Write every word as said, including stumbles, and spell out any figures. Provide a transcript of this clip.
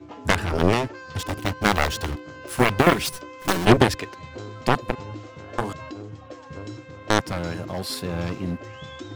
Daar gaan we nu een stukje naar luisteren. Voor Dorst van Limp Bizkit. Tot als uh, in